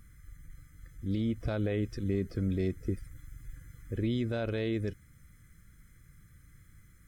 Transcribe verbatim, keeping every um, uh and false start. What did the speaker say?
Líta leit litum litið, ríða reiðir.